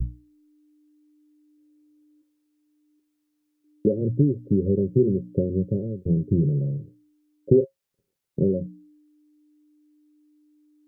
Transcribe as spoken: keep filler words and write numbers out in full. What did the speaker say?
Ja hän pyyhkii heidän silmistään, joka aikaan piinallaan. Tuo ole.